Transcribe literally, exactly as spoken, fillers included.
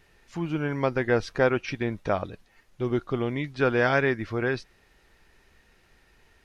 Diffuso nel Madagascar occidentale, dove colonizza le aree di foreste